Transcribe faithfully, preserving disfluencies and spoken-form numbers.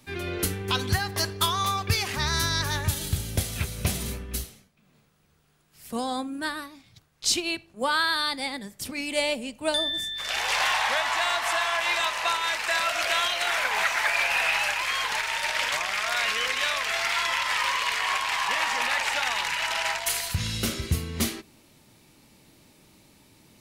I left it all behind. For my cheap wine and a three-day growth. Great job, Sarah. You got five thousand dollars. All right, here we go. Here's your next song.